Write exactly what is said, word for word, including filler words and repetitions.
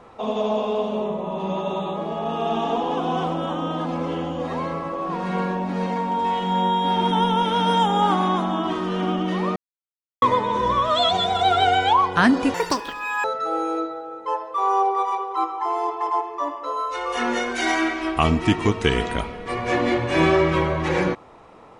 Anticoteca. Anticoteca.